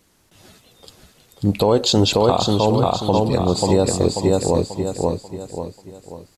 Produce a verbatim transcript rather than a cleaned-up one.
Im deutschen Sprachraum kommt er nur sehr, sehr, sehr, sehr, sehr, sehr, sehr, sehr, sehr,